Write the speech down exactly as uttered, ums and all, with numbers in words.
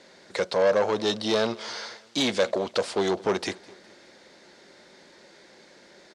őket arra, hogy egy ilyen évek óta folyó politikai